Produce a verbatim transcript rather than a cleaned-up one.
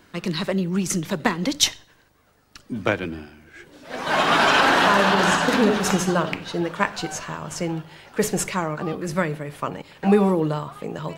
I can have any reason for bandage. Badinage. I was cooking a Christmas lunch in the Cratchits' house in Christmas Carol, and it was very, very funny. And we were all laughing the whole